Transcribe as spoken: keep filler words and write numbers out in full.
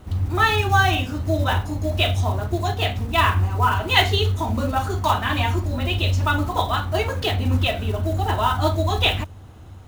ไม่เว้ยคือกูแบบคือกูเก็บของแล้วกูก็เก็บทุกอย่างแล้วว่าเนี่ยที่ของมึงแล้วคือก่อนหน้านี้คือกูไม่ได้เก็บใช่ป่ะมึงก็บอกว่าเอ้ยมึงเก็บดิมึงเก็บดิแล้วกูก็แบบว่าเออกูก็เก็บ